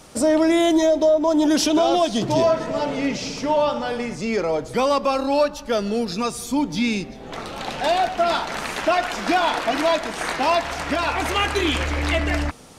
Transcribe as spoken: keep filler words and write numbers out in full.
Заявление, но оно не лишено да логики. Что ж нам еще анализировать? Голобородько нужно судить. Это статья, понимаете, статья. Посмотрите, это...